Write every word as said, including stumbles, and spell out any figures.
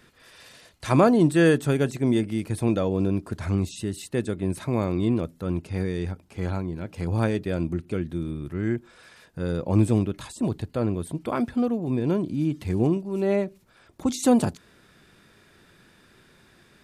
다만 이제 저희가 지금 얘기 계속 나오는 그 당시의 시대적인 상황인 어떤 개, 개항이나 개화에 대한 물결들을 에, 어느 정도 타지 못했다는 것은 또 한편으로 보면은 이 대원군의 포지션 자체